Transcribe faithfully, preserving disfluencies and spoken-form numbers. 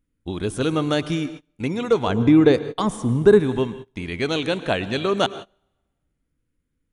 ഉരസല് നന്നാക്കി നിങ്ങളുടെ വണ്ടിയുടെ ആ സുന്ദര രൂപം തിരികെ നൽകാൻ കഴിഞ്ഞല്ലോ എന്നാ.